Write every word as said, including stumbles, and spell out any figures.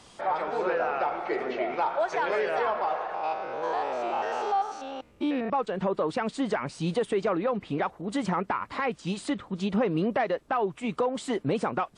全部的讲给停了，我想是这样吧。抱枕头走向市长席，这睡觉的用品让胡志强打太极，试图击退明代的道具攻势，没想到